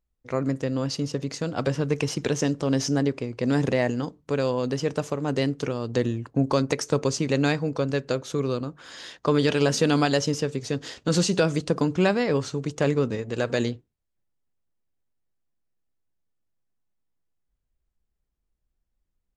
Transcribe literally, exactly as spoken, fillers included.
realmente no es ciencia ficción, a pesar de que sí presenta un escenario que, que no es real, ¿no? Pero de cierta forma dentro de un contexto posible, no es un concepto absurdo, ¿no? Como yo relaciono más la ciencia ficción. No sé si tú has visto Conclave o supiste algo de, de la peli.